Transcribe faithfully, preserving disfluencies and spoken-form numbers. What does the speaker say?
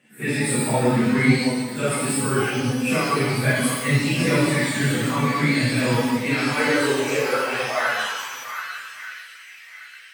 Physics of polymer, dust dispersion, shockwave effects, and detailed textures of concrete and metal in a high resolution.